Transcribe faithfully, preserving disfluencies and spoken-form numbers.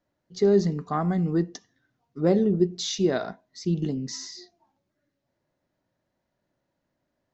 Features in common with welwitschia seedlings.